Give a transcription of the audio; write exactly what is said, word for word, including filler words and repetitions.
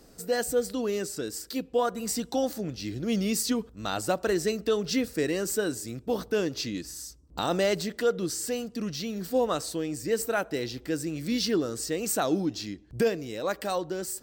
dessas doenças, que podem se confundir no início, mas apresentam diferenças importantes. A médica do Centro de Informações Estratégicas em Vigilância em Saúde, Daniela Caldas,